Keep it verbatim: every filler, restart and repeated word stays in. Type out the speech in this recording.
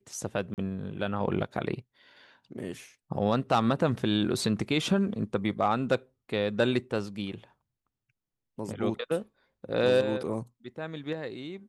تستفاد من اللي انا هقول لك عليه. ماشي. هو انت عامة في الاوثنتيكيشن انت بيبقى عندك دالة تسجيل. حلو مظبوط. كده. مظبوط، آه اه. بتعمل بيها ايه؟